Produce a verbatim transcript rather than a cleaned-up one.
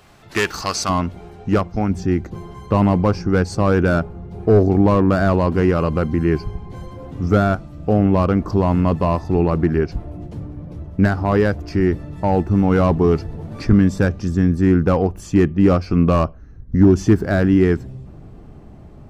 Gerxasan, Yaponçik, Danabaş və s. oğrularla əlaqə yarada bilir və onların klanına daxil ola bilir. Nəhayət ki, altı noyabr iki min səkkizinci ildə otuz yeddi yaşında Yusif Əliyev